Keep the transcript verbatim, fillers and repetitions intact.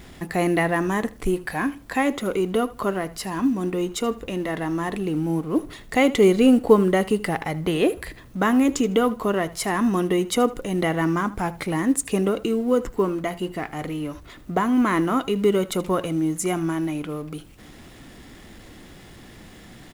nyaka e ndara mar Thika, kae to idok koracham mondo ichop e ndara mar Limuru, kae to iring kuom dakika adek, bang'e tidog koracham mondo ichop e ndara mar Parklands kendo iwuoth kuom dakika ariyo. Bang' mano ibiro chopo e museum ma Nairobi.